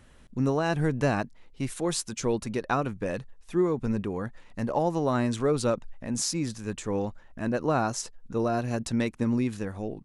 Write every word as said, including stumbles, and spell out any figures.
When the lad heard that, he forced the troll to get out of bed, threw open the door, and all the lions rose up and seized the troll, and at last the lad had to make them leave their hold.